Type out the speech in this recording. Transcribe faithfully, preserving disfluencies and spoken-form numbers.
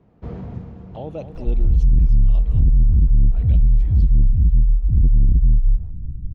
All that glitters is not. I got confused.